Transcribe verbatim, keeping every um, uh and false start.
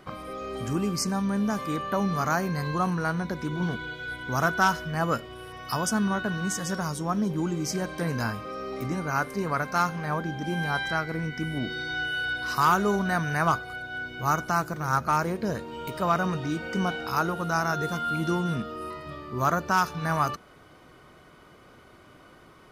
ජූලි විසිනම වෙනිදා cape town වරායේ නැංගුරම් ලන්නට තිබුණු වරතා නැව අවසන් වරට මිනිස් ඇසට හසුවන්නේ ජූලි විසිහත් වෙනිදායි. එදින රාත්‍රියේ වරතා නැවට ඉදිරියෙන් යාත්‍රා කරමින් තිබූ හාලෝ නම් නැවක් වාර්තා කරන ආකාරයට එකවරම දීප්තිමත් ආලෝක ධාරා දෙකක් විහිදුවමින් වරතා නැව